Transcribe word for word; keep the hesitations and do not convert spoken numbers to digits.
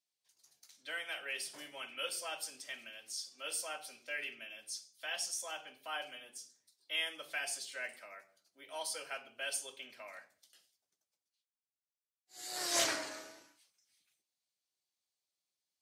During that race, we won most laps in ten minutes, most laps in thirty minutes, fastest lap in five minutes, and the fastest drag car. We also had the best looking car.